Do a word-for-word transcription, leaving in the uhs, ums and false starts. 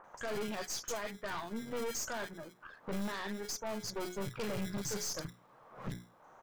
Scully had tracked down Lewis Cardinal, the man responsible for killing his sister.